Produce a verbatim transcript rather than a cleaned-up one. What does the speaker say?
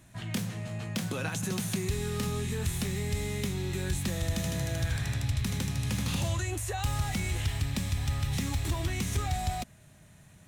but I still feel your fingers there, holding tight.